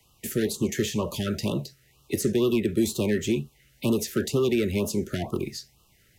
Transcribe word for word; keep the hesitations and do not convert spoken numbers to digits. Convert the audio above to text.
for its nutritional content, its ability to boost energy, and its fertility-enhancing properties.